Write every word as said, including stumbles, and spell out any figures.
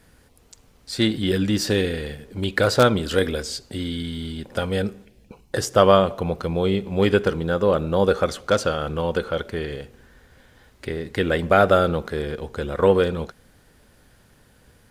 Sí, y él dice, mi casa, mis reglas. Y también estaba como que muy, muy determinado a no dejar su casa, a no dejar que, que, que la invadan o que, o que la roben. O